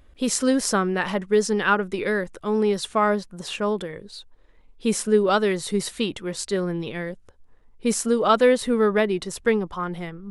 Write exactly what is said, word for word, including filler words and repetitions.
He slew some that had risen out of the earth only as far as the shoulders. He slew others whose feet were still in the earth. He slew others who were ready to spring upon him,